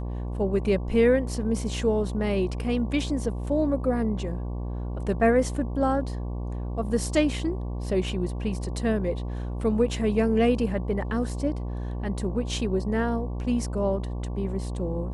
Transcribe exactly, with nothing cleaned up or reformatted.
for with the appearance of Missus Shaw's maid came visions of former grandeur, of the Beresford blood, of the station, so she was pleased to term it, from which her young lady had been ousted, and to which she was now, please God, to be restored.